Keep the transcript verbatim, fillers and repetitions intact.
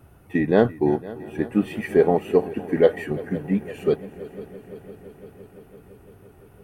Éviter l'impôt, c'est aussi faire en sorte que l'action publique soit